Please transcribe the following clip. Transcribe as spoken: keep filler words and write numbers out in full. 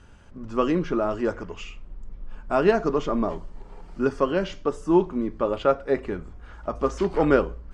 דברים של הארי הקדוש. הארי הקדוש אמר, לפרש פסוק מפרשת עקב. הפסוק אומר,